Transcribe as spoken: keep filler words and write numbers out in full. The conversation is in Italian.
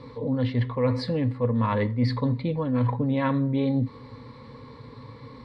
una circolazione informale e discontinua in alcuni ambienti